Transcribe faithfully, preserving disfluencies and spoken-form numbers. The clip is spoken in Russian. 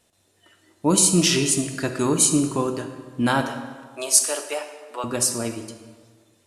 Осень жизни, как и осень года, надо, не скорбя, благословить.